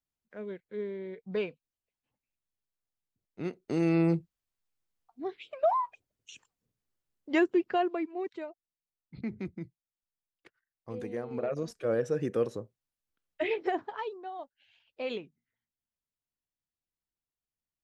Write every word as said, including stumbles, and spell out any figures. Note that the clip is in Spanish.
A ver, eh, B. Mm, mm. Ay, no, ya estoy calma y mucho. Aún te quedan Eh, brazos, cabezas y torso. Ay, no. L.